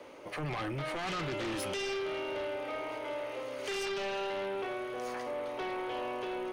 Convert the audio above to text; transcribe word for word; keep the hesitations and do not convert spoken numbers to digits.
Von meinem Vater gewesen.